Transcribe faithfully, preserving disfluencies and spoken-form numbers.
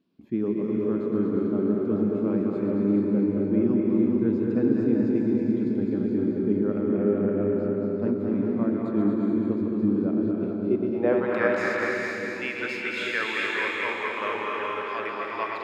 feel of the first movement and it doesn't try to reinvent the wheel. There's a tendency in singing to just make everything bigger and louder, and thankfully part two doesn't do that. It, it, it never gets needlessly showy or overblown.